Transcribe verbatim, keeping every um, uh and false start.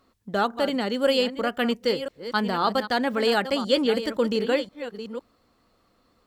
டாக்டரின் அறிவுரையை புறக்கணித்து அந்த ஆபத்தான விளையாட்டை ஏன் எடுத்துக் கொண்டீர்கள்?